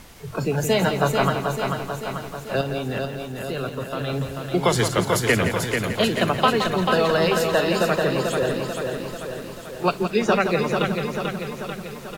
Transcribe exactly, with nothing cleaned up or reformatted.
Siinä seinän takana. Siellä tota niin... Kuka siis katkaisi kenen? Ei tämä pariskunta, jolle ei sitä lisärakennuksia. Lisärakennuksia.